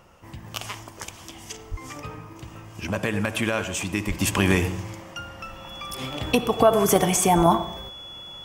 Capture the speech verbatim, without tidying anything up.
Je m'appelle Matula, je suis détective privé. Et pourquoi vous vous adressez à moi?